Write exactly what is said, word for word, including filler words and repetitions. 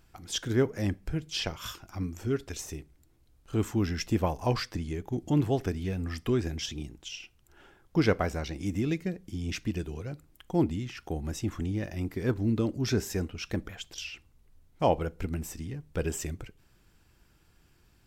Ah, mas escreveu em Pertschach am Wörthersee, refúgio estival austríaco onde voltaria nos dois anos seguintes, cuja paisagem idílica e inspiradora condiz com uma sinfonia em que abundam os acentos campestres. A obra permaneceria, para sempre,